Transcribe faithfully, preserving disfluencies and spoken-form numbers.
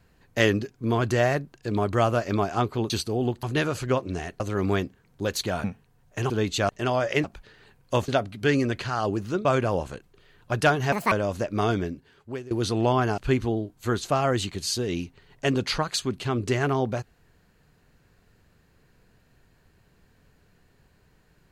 And my dad and my brother and my uncle just all looked. I've never forgotten that. Other and went, let's go. Mm. And I looked at each other. And I ended up, ended up being in the car with them. Photo of it. I don't have a photo of that moment where there was a line of people for as far as you could see, and the trucks would come down Old Bath.